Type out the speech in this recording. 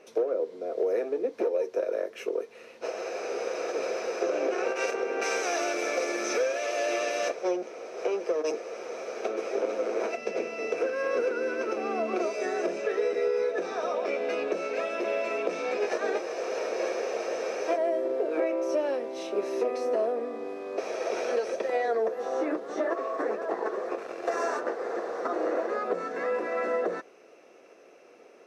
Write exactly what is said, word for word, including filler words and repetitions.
spoiled in that way and manipulate that, actually. Ain't, ain't going. Every touch you fix them. Understand what you just